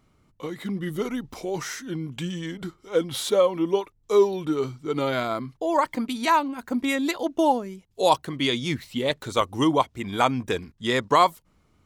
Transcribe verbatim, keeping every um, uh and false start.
I can be very posh indeed and sound a lot older than I am. Or I can be young, I can be a little boy. Or I can be a youth, yeah, 'cause I grew up in London. Yeah, bruv?